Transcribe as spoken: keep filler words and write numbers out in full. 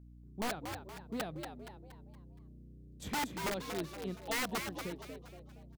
We have, we have, we have, we have, we have, we have, we have toothbrushes in all different shapes.